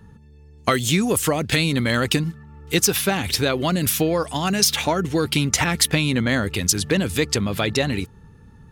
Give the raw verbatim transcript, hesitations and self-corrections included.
Are you a fraud-paying American? It's a fact that one in four honest, hard-working, tax-paying Americans has been a victim of identity